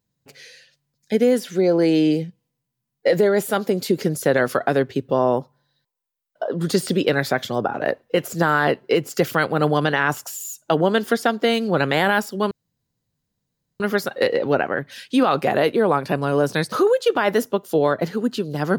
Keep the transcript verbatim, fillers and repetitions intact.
It is really, there is something to consider for other people just to be intersectional about it. It's not, it's different when a woman asks a woman for something, when a man asks a woman for something, whatever. You all get it. You're longtime loyal listeners. Who would you buy this book for and who would you never